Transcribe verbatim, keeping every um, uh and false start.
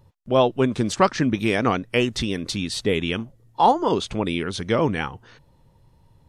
Well, when construction began on A T and T Stadium, almost twenty years ago now,